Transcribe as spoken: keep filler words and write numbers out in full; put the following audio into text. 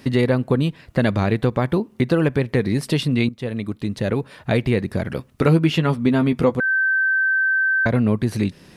జయరాం కొని తన భార్యతో పాటు ఇతరుల పేరిట రిజిస్ట్రేషన్ చేయించారని గుర్తించారు ఐటీ అధికారులు. ప్రొహిబిషన్ ఆఫ్ బినామీ ప్రాపర్టీ నోటీసులు